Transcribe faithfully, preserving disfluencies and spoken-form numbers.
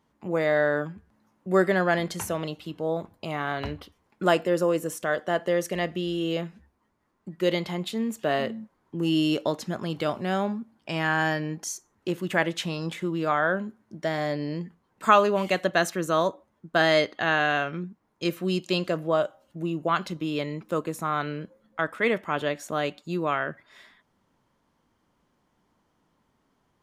where we're going to run into so many people, and like there's always a start that there's going to be good intentions, but mm. we ultimately don't know. And if we try to change who we are, then probably won't get the best result. But um, if we think of what we want to be and focus on our creative projects like you are,